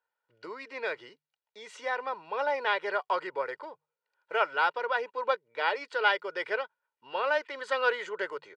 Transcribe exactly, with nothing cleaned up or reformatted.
दुई दिन अघि इसिआरमा मलाई नाघेर अघि बढेको र लापरवाहीपूर्वक गाडी चलाएको देखेर मलाई तिमीसँग रिस उठेको थियो।